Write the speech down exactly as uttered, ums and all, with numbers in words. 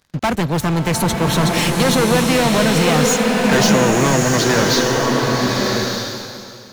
Imparten justamente estos cursos. Yo soy Verdio, buenos días. Eso, no, buenos días.